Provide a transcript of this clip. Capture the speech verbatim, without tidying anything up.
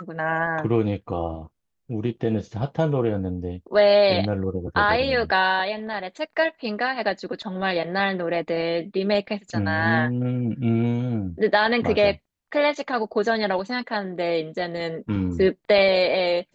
구나. 그러니까 우리 때는 진짜 핫한 노래였는데 왜 옛날 노래가 돼버리네. 아이유가 옛날에 책갈피인가 해가지고 정말 옛날 노래들 리메이크 했었잖아. 음, 음, 근데 나는 맞아. 그게 클래식하고 고전이라고 생각하는데 이제는 음. 그때의